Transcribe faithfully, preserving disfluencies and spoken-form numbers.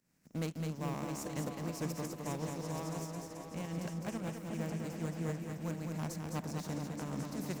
making laws, and the police are supposed to follow the laws. And I don't know if you guys, if you were here when we passed Proposition um, two fifty.